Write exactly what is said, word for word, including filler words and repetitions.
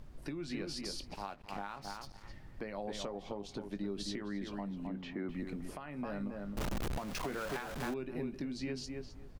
Enthusiasts podcast. They also host a video series on YouTube. You can find them on Twitter at Wood Enthusiast.